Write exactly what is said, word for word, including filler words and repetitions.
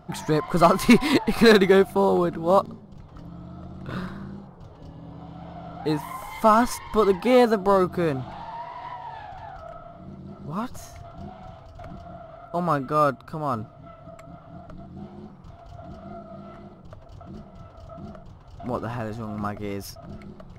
strip because actually it can only go forward. What? It's fast, but the gears are broken. What? Oh my god, come on. What the hell is wrong with my gears?